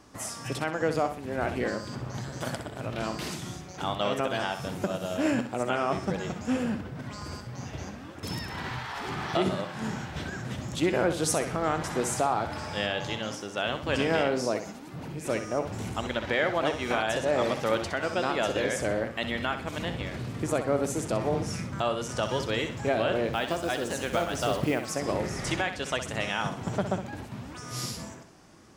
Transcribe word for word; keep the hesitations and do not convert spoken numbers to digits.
If the timer goes off and you're not here, I don't know. I don't know what's going to happen, but uh, I don't know. Pretty. Uh-oh. Gino is just like hung on to the stock. Yeah, Gino says, I don't play no games. Gino is like, he's like, nope. I'm going to bear one nope, of you guys. I'm going to throw a turnip at not the today, other. Sir. And you're not coming in here. He's like, oh, this is doubles? Oh, this is doubles? Wait. Yeah, what? Wait. I just, I just was, entered by myself. This was P M singles. T-Mac just likes to hang out.